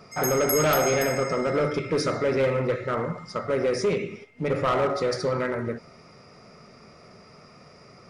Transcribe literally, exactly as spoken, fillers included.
పిల్లలకు కూడా వీలైనంత తొందరలో కిట్ సప్లై చేయమని చెప్పినాము. సప్లై చేసి మీరు ఫాలో అప్ చేస్తూ ఉండండి అని చెప్పి